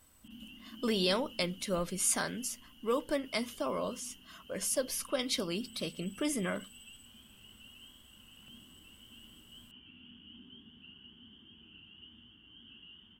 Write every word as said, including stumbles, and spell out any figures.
Leo and two of his sons, Roupen and Thoros, were subsequently taken prisoner.